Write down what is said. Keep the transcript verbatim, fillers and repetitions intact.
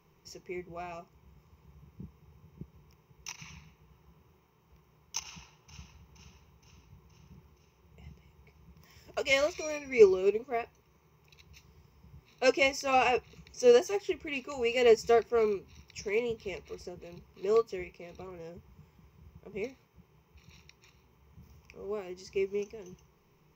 disappeared. Wow. Epic. Okay, let's go ahead and reload and crap. Okay, so I so that's actually pretty cool. We gotta start from training camp or something. Military camp, I don't know. I'm here. Oh wow, it just gave me a gun.